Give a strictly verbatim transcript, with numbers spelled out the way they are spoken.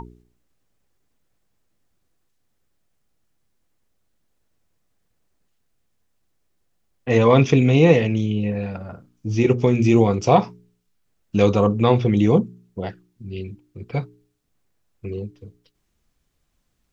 هي واحد في المية يعني آه، صفر فاصلة صفر واحد صح؟ لو ضربناهم في مليون. واحد اتنين تلاتة اتنين تلاتة.